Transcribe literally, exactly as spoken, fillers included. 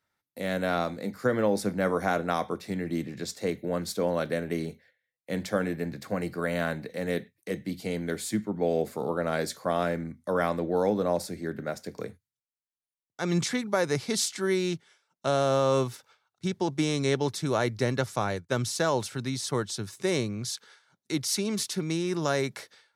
And um, and criminals have never had an opportunity to just take one stolen identity and turn it into twenty grand. And it it became their Super Bowl for organized crime around the world and also here domestically. I'm intrigued by the history of people being able to identify themselves for these sorts of things. It seems to me like